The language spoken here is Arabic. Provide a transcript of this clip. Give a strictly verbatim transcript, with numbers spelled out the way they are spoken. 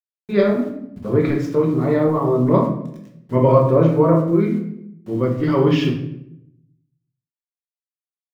كتير أوي، الطبيخ كانت استوت معايا أوي على النار، ما باغطّيهاش بورق فويل وبادّيها وِش